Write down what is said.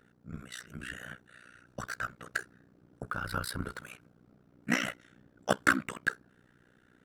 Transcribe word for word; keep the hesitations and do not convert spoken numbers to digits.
Myslím, že odtamtud. Ukázal jsem do tmy. Ne, odtamtud.